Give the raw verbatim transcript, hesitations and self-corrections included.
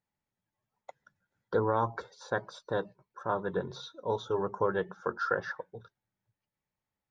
The rock sextet Providence also recorded for Threshold.